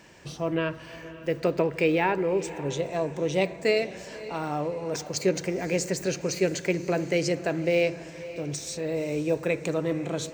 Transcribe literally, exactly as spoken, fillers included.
Sona de tot el que hi ha, no? El projecte, les qüestions que, aquestes tres qüestions que ell planteja també, doncs, eh, jo crec que donem resposta